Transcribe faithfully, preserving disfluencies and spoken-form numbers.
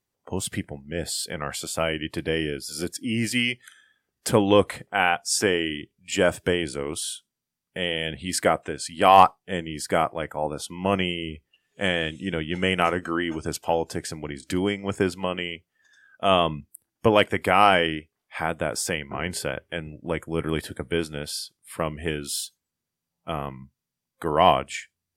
most people miss in our society today is, is it's easy to look at, say, Jeff Bezos, and he's got this yacht and he's got like all this money, and, you know, you may not agree with his politics and what he's doing with his money. Um, but like the guy had that same mindset and like literally took a business from his um, garage